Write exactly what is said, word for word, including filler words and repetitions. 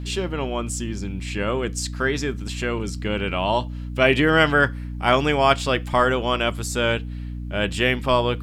Should have been a one-season show. It's crazy that the show was good at all. But I do remember I only watched like part of one episode. Uh, Jane Pollock